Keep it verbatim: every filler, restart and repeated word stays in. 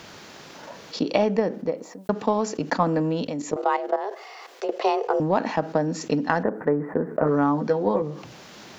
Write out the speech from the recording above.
He added that Singapore's economy and survival depend on what happens in other places around the world.